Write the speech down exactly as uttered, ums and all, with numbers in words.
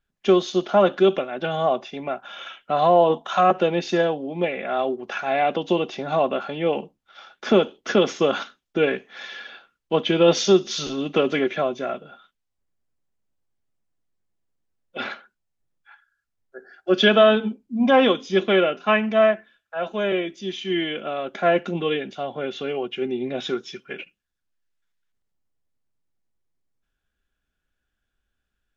就是他的歌本来就很好听嘛，然后他的那些舞美啊、舞台啊都做的挺好的，很有特特色。对，我觉得是值得这个票价的。我觉得应该有机会的，他应该还会继续呃开更多的演唱会，所以我觉得你应该是有机会的。